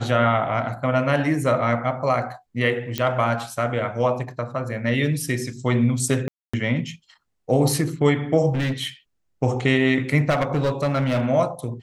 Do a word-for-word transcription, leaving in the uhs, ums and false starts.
já a, a câmera analisa a, a placa e aí já bate, sabe, a rota que está fazendo. Aí eu não sei se foi no Serpente ou se foi por blitz, porque quem estava pilotando a minha moto